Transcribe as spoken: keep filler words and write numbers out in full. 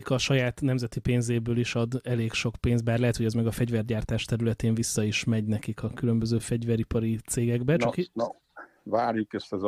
a saját nemzeti pénzéből is ad elég sok pénzt, bár lehet, hogy ez meg a fegyvergyártás területén vissza is megy nekik a különböző fegyveripari cégekbe. Csak no, no. Várjuk ezt az